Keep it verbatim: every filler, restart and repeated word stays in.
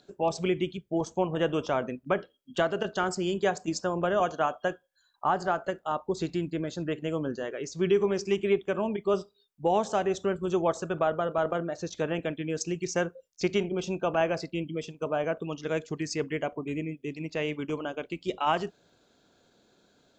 Possibility की postpone हो जाए दो चार दिन, बट ज़्यादातर चांस यही कि आज तीस नवंबर है और आज रात तक आज रात तक आपको सिटी इंटीमेशन देखने को मिल जाएगा। इस वीडियो को मैं इसलिए क्रिएट कर रहा हूँ बिकॉज बहुत सारे स्टूडेंट्स मुझे व्हाट्सएप पे बार बार बार बार मैसेज कर रहे हैं कंटिन्यूसली कि सर सिटी इंटीमेशन कब आएगा, सिटी इंटीमेशन कब आएगा। तो मुझे लगा एक छोटी सी अपडेट आपको दे देनी दे देनी चाहिए वीडियो बना करके कि आज